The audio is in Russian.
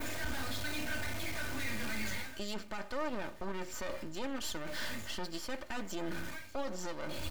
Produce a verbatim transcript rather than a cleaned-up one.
Евпатория, улица Демышева, шестьдесят один. Отзывы.